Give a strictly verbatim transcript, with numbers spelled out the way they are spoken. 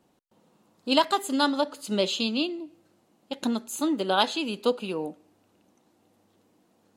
Ilaq ad tennammeḍ akked tmacinin iqneṭṭsen d lɣaci di Tokyo.